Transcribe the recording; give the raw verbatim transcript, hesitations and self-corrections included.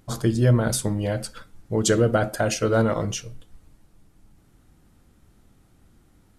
شناختگی معصومیت موجب بدتر شدن آن شد.